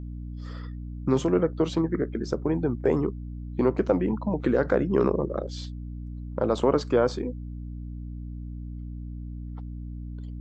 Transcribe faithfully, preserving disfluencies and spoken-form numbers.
No solo el actor significa que le está poniendo empeño, sino que también como que le da cariño, ¿no? A las, a las obras que hace.